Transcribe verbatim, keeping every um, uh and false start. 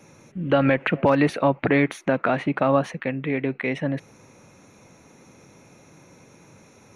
The metropolis operates the Kashikawa Secondary Education System.